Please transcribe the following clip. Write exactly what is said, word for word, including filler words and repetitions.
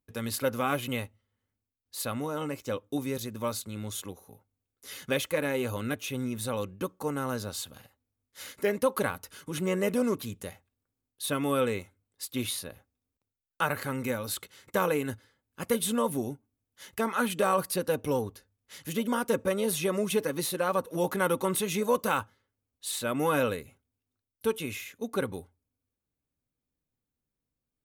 Chcete myslet vážně? Samuel nechtěl uvěřit vlastnímu sluchu. Veškeré jeho nadšení vzalo dokonale za své. Tentokrát už mě nedonutíte. Samueli, stiž se. Archangelsk, Tallinn a teď znovu? Kam až dál chcete plout? Vždyť máte peněz, že můžete vysedávat u okna do konce života. Samueli, totiž u krbu.